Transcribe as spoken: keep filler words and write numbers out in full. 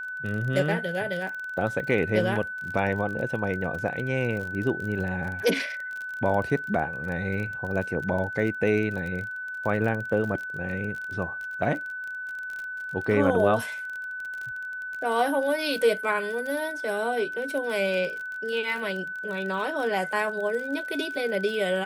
Được á, Ừm được á, được á. Tao sẽ kể Được thêm á. một vài món nữa cho mày nhỏ dãi nhé. Ví dụ như là bò thiết bảng này, hoặc là kiểu bò cay tê này, khoai lang tơ mật này. Rồi, đấy. Ok mà đúng Ồ, không? trời ơi, không có gì tuyệt vời luôn á. Trời ơi, nói chung là nghe mày mày nói thôi là tao muốn nhấc cái đít lên là đi rồi đó.